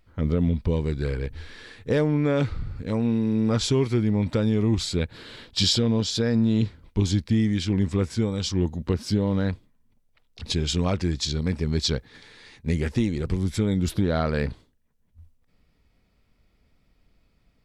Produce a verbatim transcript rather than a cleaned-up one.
andremo un po' a vedere. È una, è una sorta di montagne russe, ci sono segni positivi sull'inflazione, sull'occupazione, ce ne sono altri decisamente invece negativi. La produzione industriale